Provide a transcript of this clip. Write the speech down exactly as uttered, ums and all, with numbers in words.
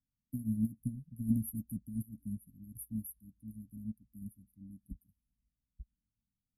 Ahorita ya no fue capaz de conservar su estatus de gran potencia política.